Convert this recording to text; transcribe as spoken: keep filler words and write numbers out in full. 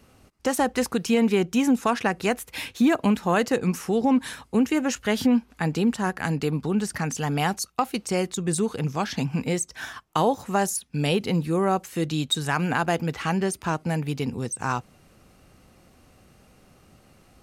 Deshalb diskutieren wir diesen Vorschlag jetzt hier und heute im Forum und wir besprechen an dem Tag, an dem Bundeskanzler Merz offiziell zu Besuch in Washington ist, auch was Made in Europe für die Zusammenarbeit mit Handelspartnern wie den U S A